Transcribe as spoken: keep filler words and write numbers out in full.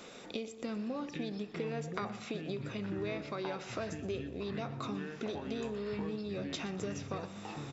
is the most ridiculous outfit you can wear for your first date without completely ruining your chances for